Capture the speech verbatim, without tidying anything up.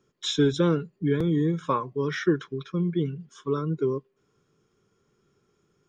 此战源于法国试图吞并弗兰德。